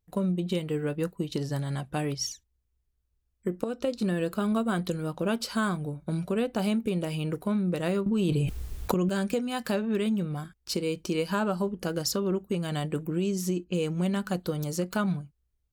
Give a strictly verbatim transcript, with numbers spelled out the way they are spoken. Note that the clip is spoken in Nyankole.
omu bigyendererwa by'okwikirizana na Paris. Ripoota egi neyoreka ngu abantu nibakora kihango omu kureetaho empindahinduka omu mibeera y'obwire kuruga nk'emyaka bibiri enyuma kireetiire habaho obutagasi oburikwingana degrees emwe n'akatonyeze kamwe